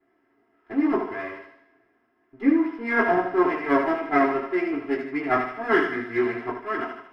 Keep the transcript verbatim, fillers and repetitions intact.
And you will pray, do hear also in your hometown the things that we have heard you do in Capernaum,